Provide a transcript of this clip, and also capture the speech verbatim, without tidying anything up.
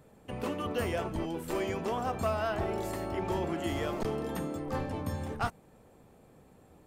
Tudo dei amor, fui um bom rapaz e morro de amor.